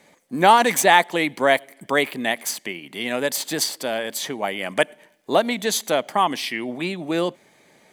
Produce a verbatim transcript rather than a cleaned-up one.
Not exactly break, breakneck speed. You know, that's just, uh, it's who I am. But let me just uh, promise you, we will